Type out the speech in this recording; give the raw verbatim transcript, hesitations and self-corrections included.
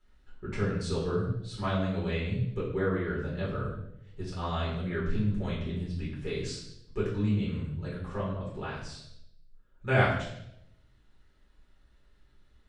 returned Silver, smiling away, but warier than ever, his eye a mere pinpoint in his big face, but gleaming like a crumb of glass. "That."